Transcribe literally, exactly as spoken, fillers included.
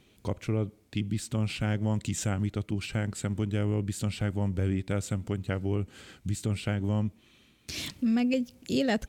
kapcsolati biztonság van, kiszámíthatóság szempontjából biztonság van, bevétel szempontjából biztonság van. Meg egy élet